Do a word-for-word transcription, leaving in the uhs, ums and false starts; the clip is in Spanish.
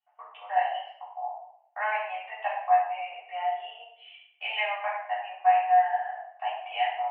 cultura es como proveniente tal cual de, de ahí. Y luego aparte también baila tahitiano.